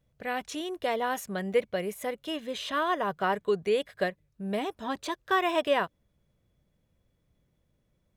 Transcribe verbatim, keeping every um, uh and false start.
प्राचीन कैलास मंदिर परिसर के विशाल आकार को देखकर मैं भौंचक्का रह गया!